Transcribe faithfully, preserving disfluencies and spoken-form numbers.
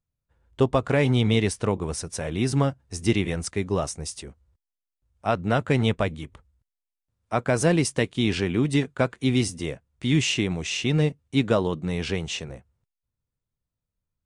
то по крайней мере строгого социализма с деревенской гласностью. Однако не погиб. Оказались такие же люди, как и везде, пьющие мужчины и голодные женщины.